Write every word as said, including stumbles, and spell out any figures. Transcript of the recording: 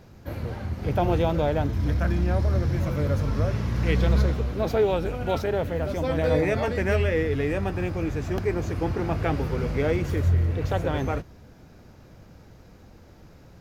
estamos llevando adelante. ¿Está alineado con lo que piensa Federación Rural? Eh, yo no soy, no soy vocero de Federación. La, la, idea es mantener, la idea es mantener en colonización que no se compre más campos, por lo que hay se, se Exactamente. Se